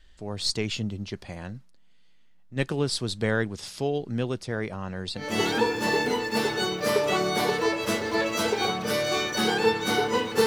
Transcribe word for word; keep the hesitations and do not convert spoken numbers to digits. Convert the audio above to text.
force stationed in Japan. Nicholas was buried with full military honors and